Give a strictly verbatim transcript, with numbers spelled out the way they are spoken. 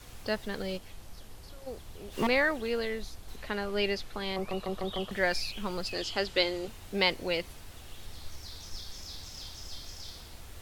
Definitely. So, Mayor Wheeler's kind of latest plan to address homelessness has been met with